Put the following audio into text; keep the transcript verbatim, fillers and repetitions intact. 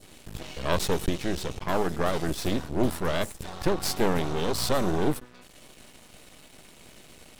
It also features a power driver's seat, roof rack, tilt steering wheel, sunroof,